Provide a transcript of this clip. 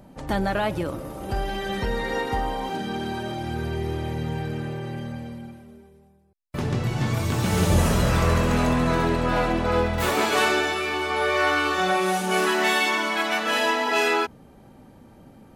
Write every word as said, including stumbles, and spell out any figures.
Та на радіо.